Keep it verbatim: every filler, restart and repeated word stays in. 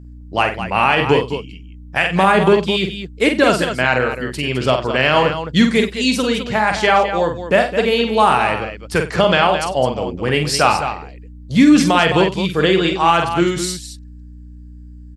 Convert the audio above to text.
like MyBookie. At MyBookie, it doesn't matter if your team is up or down. You can easily cash out or bet the game live to come out on the winning side. Use MyBookie for daily odds boosts,